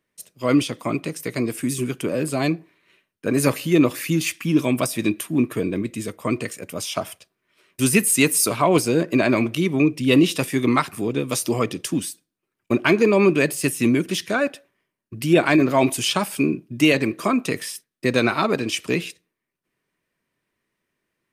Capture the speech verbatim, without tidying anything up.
räumlicher Kontext, der kann ja physisch und virtuell sein, dann ist auch hier noch viel Spielraum, was wir denn tun können, damit dieser Kontext etwas schafft. Du sitzt jetzt zu Hause in einer Umgebung, die ja nicht dafür gemacht wurde, was du heute tust. Und angenommen, du hättest jetzt die Möglichkeit, dir einen Raum zu schaffen, der dem Kontext, der deiner Arbeit entspricht,